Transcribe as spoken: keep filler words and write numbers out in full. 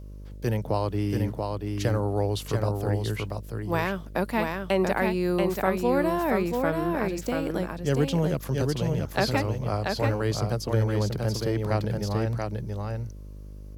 been in quality, been in quality, general roles for general about thirty roles years. For about thirty wow. years. Wow. Okay. Wow. And okay. are you and from are Florida? You from are you Florida? from out of state? Like, yeah, originally like, up from yeah, Pennsylvania. Originally up from okay. Pennsylvania. Uh, okay. Born and raised in Pennsylvania. Went to Penn State. Proud Nittany Lion. Proud Nittany Lion.